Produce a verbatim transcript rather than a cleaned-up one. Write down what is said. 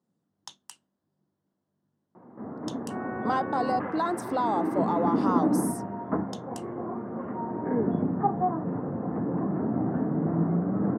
My paale plant flower for our house.